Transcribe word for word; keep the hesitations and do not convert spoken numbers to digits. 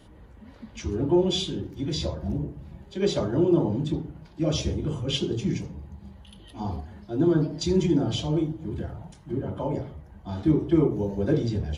主人公是一个小人物，这个小人物呢，我们就要选一个合适的剧种，啊啊，那么京剧呢稍微有点有点高雅啊，对对我我的理解来说。